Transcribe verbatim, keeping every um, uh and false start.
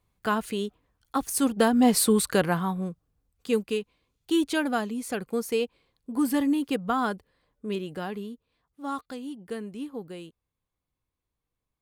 کافی افسردہ محسوس کر رہا ہوں کیونکہ کیچڑ والی سڑکوں سے گزرنے کے بعد میری گاڑی واقعی گندی ہو گئی۔